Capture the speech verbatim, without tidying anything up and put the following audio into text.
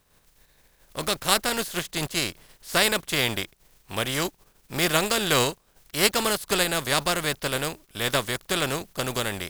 ఒక ఖాతాను సృష్టించి సైన్ అప్ చేయండి మరియు మీ రంగంలో ఏకమనస్కులైన వ్యాపారవేత్తలను లేదా వ్యక్తులను కనుగొనండి.